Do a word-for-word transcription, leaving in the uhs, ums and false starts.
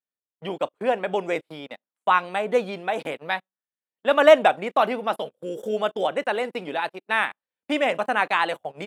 อยู่กับเพื่อนไหมบนเวทีเนี่ยฟังไหมได้ยินไหมเห็นไหมแล้วมาเล่นแบบนี้ตอนที่คุณมาส่งครูครูมาตรวจได้แต่เล่นจริงอยู่แล้วอาทิตย์หน้าพี่ไม่เห็นพัฒนาการเลยของนิ